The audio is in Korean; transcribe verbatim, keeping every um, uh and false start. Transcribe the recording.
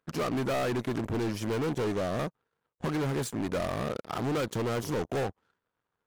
합주합니다. 이렇게 좀 보내주시면은 저희가 확인을 하겠습니다. 아무나 전화할 수는 없고